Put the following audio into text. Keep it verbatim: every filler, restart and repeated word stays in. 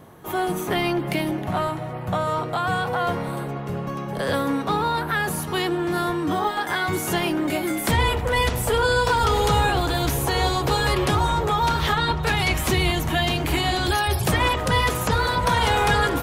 Thinking, oh, oh, oh, oh. The more I swim, the more I'm sinking. Take me to a world of silver. No more heartbreaks, tears, painkillers. Take me somewhere